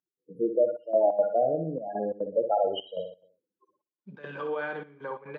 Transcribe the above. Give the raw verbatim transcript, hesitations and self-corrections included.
فاهم يعني لبيت على وشك. ده اللي هو يعني لو من